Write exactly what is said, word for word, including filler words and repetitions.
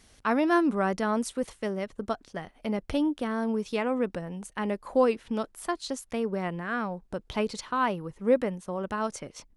I remember I danced with Philip the butler in a pink gown with yellow ribbons and a coif not such as they wear now, but plaited high with ribbons all about it.